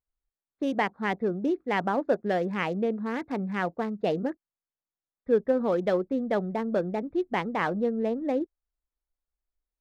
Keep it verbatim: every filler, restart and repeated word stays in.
Khi Bạc Hòa Thượng biết là báu vật lợi hại nên hóa thành hào quang chạy mất. Thừa cơ hội Đậu Tiên Đồng đang bận đánh Thiết Bản đạo nhân lén lấy